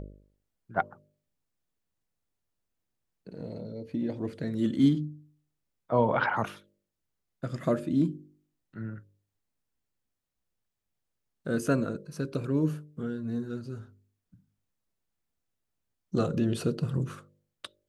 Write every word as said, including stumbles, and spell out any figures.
لا. آه في حروف تانية، الإي. اه اخر حرف. آخر حرف إي. مم. آه سنة ست حروف. لا دي مش ست حروف.